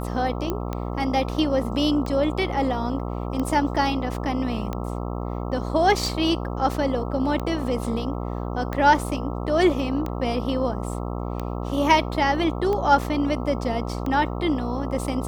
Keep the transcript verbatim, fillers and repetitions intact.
wrists hurting and that he was being jolted along in some kind of conveyance. The hoarse shriek of a locomotive whistling a crossing told him where he was. He had travelled too often with the judge not to know the sense